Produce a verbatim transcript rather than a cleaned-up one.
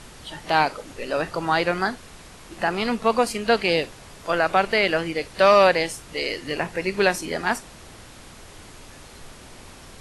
ya está, como que lo ves como Iron Man. Y también un poco siento que por la parte de los directores de, de las películas y demás,